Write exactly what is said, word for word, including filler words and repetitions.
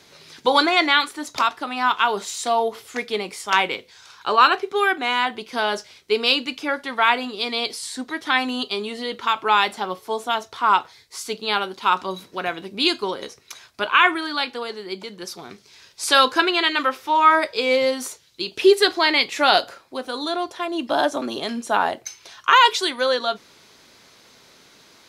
But when they announced this pop coming out, I was so freaking excited. A lot of people were mad because they made the character riding in it super tiny, and usually pop rides have a full-size pop sticking out of the top of whatever the vehicle is. But I really like the way that they did this one. So coming in at number four is the Pizza Planet truck with a little tiny buzz on the inside. I actually really love